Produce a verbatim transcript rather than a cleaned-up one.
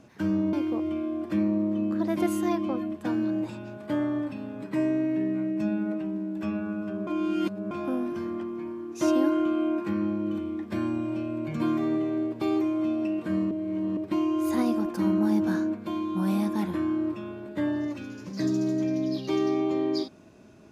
最後これで最後だもんね。うんしよう。最後と思えば燃え上がる。